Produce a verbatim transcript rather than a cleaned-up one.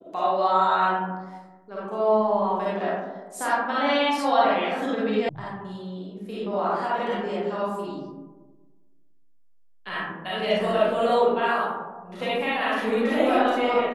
ปลาวาฬแล้วก็เป็นแบบสัตว์แมลงโชว์อะไรเงี้ยคือเป็นวิทยาอันนี้ฟรีบอกว่าถ้าเป็นนักเรียนเข้าฟรีอ่ะนักเรียนทั่วทั่วโลกหรือเปล่าไม่ใช่แค่นักชีวิตในประเทศ